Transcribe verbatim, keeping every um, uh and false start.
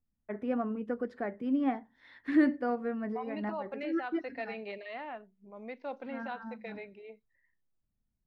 करती है, मम्मी तो कुछ करती नहीं है। तो फिर मुझे ही मम्मी करना तो पड़ता है, अपने चलो हिसाब मैं से बना। करेंगे ना यार, मम्मी तो अपने हाँ हिसाब से हाँ हाँ। करेंगी।